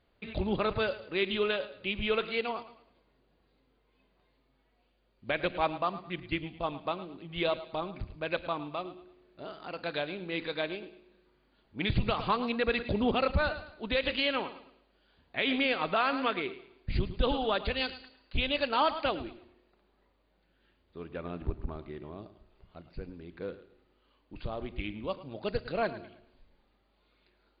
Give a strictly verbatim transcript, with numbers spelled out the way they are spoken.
කුණුහරුප radio වල TV වල කියනවා බඩ පම්බම් ජිම් පම්පම් ඉදියාප්පම් බඩ පම්බම් අරක ගනින් මේක ගනින් මිනිසුන්ට අහන් ඉන්න බැරි කුණුහරුප උදේට කියනවා. ඇයි මේ අදාන් වගේ සුද්ධ වූ වචනයක් කියන එක නවත්තවුවේ? ඒතොර ජනාධිපතිතුමා කියනවා හඩ්සන් මේක උසාවි තීන්දුවක් මොකද කරන්නේ?